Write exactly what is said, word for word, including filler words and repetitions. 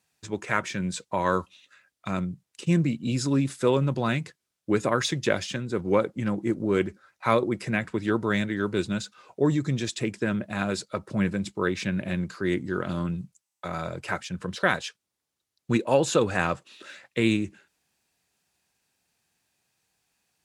captions are um, can be easily fill in the blank with our suggestions of what, you know, it would, how it would connect with your brand or your business, or you can just take them as a point of inspiration and create your own uh, caption from scratch. We also have a